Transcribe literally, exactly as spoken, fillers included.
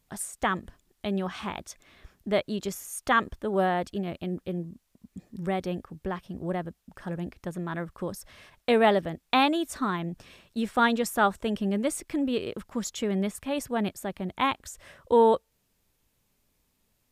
a stamp in your head, that you just stamp the word, you know, in, in red ink or black ink, whatever colour ink, doesn't matter, of course, irrelevant. Anytime you find yourself thinking, and this can be, of course, true in this case, when it's like an ex, or